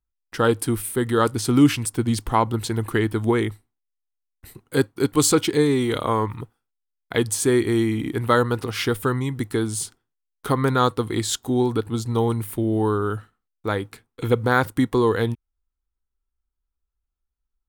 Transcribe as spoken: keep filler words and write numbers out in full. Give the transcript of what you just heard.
try to figure out the solutions to these problems in a creative way. It it was such a um I'd say a environmental shift for me, because coming out of a school that was known for like the math people or en-